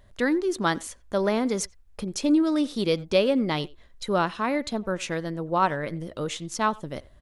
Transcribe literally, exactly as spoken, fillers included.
During these months, the land is continually heated day and night to a higher temperature than the water in the ocean south of it.